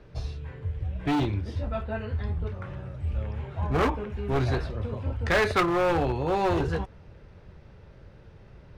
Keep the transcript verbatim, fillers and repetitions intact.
Beans. No? No? What is it? Casserole. Oh. Is it?